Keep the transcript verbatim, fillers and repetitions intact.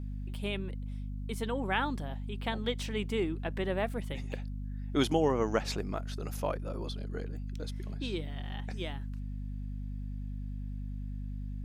him is an all-rounder. He can literally do a bit of everything. Yeah. It was more of a wrestling match than a fight, though, wasn't it, really? Let's be honest. Yeah, yeah.